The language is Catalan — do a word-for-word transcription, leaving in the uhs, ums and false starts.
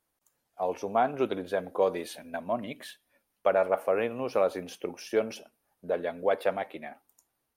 Els humans utilitzem codis mnemònics per a referir-nos a les instruccions de llenguatge màquina.